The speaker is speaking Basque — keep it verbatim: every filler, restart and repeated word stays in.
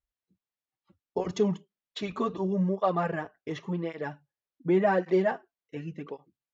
Hortxe utziko dugu muga marra eskuinera, bere aldera egiteko.